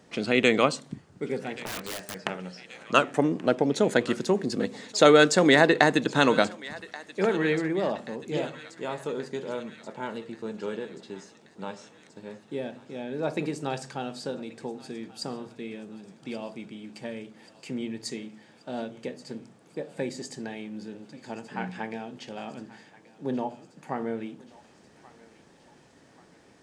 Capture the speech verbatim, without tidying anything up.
How you doing, guys? We're good, thank you. Yeah, thanks for having us. No problem, no problem at all. Thank you for talking to me. So, uh, tell me, how did how did the panel go? It went really, really well, I thought. Yeah, yeah, yeah I thought it was good. Um, apparently, people enjoyed it, which is nice to hear. Yeah, yeah. I think it's nice to kind of certainly talk to some of the um, the R V B U K community, uh, get to get faces to names, and kind of hang, hang out and chill out. And we're not primarily